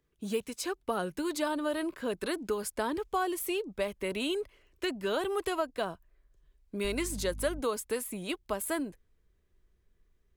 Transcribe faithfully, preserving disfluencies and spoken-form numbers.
ییٚتہ چھےٚ پالتو جانورن خٲطرٕ دوستانہٕ پالیسی بہترین تہٕ غیر متوقع۔ میٲنس جژل دوستس ییہِ یہ پسند۔